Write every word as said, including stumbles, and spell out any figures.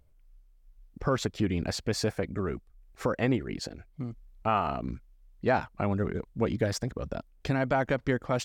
persecuting a specific group for any reason. Hmm. Um, yeah, I wonder what you guys think about that. Can I back up your question